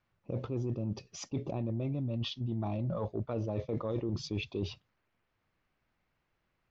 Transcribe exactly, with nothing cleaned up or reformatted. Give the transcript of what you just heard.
Herr Präsident, es gibt eine Menge Menschen, die meinen, Europa sei vergeudungssüchtig.